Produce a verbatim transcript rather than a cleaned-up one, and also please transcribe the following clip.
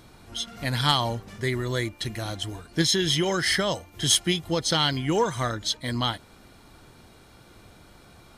and how they relate to God's Word. This is your show to speak what's on your hearts and minds.